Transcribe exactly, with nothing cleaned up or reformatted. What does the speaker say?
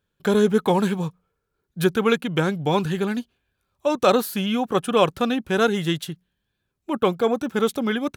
ତାଙ୍କର ଏବେ କ'ଣ ହେବ, ଯେତେବେଳେ କି ବ୍ୟାଙ୍କ୍ ବନ୍ଦ ହେଇଗଲାଣି ଆଉ ତା'ର ସି ଇ ଓ ପ୍ରଚୁର ଅର୍ଥ ନେଇ ଫେରାର ହେଇଯାଇଛି? ମୋ ଟଙ୍କା ମତେ ଫେରସ୍ତ ମିଳିବ ତ?